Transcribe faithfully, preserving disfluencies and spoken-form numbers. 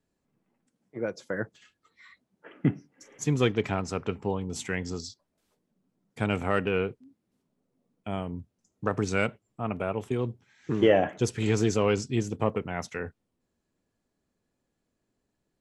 I think that's fair. Seems like the concept of pulling the strings is kind of hard to um, represent on a battlefield. Yeah. Just because he's always, he's the puppet master.